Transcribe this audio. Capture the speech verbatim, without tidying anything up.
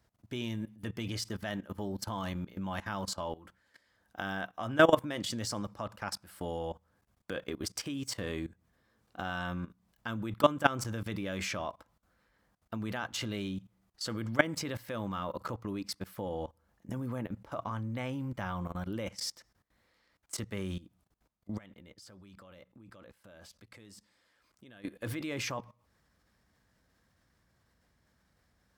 being the biggest event of all time in my household. Uh, I know I've mentioned this on the podcast before, but it was T two, um, and we'd gone down to the video shop, and we'd actually, so we'd rented a film out a couple of weeks before, and then we went and put our name down on a list to be renting it, so we got it, we got it first, because, you know, a video shop,